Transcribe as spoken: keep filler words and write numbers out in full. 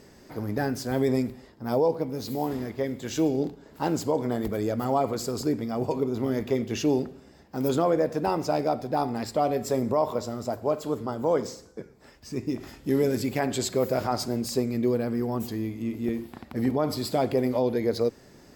and we danced and everything. And I woke up this morning, I came to shul. I hadn't spoken to anybody yet. My wife was still sleeping. I woke up this morning, I came to shul. And there's nobody there to daven, so I got up to daven. And I started saying brachos, and I was like, what's with my voice? See, you realize you can't just go to a chasna and sing and do whatever you want to. You, you, you, if you once you start getting older, it gets a little...